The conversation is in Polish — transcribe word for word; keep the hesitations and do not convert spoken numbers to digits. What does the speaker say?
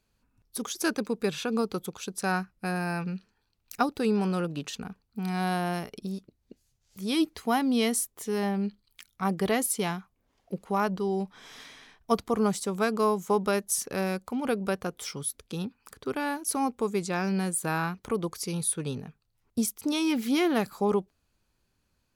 Cukrzyca typu pierwszego to cukrzyca e, autoimmunologiczna. E, i jej tłem jest e, agresja układu odpornościowego wobec e, komórek beta trzustki, które są odpowiedzialne za produkcję insuliny. Istnieje wiele chorób